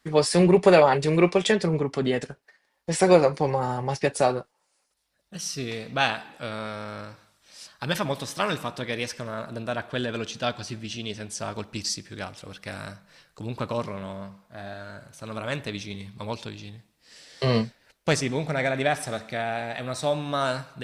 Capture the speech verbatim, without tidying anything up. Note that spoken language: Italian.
ci fosse un gruppo davanti, un gruppo al centro e un gruppo dietro. Questa cosa un po' mi ha m'ha spiazzato. Eh sì, beh, eh, a me fa molto strano il fatto che riescano ad andare a quelle velocità così vicini senza colpirsi più che altro, perché comunque corrono, eh, stanno veramente vicini, ma molto vicini. Mm. Poi sì, comunque è una gara diversa perché è una somma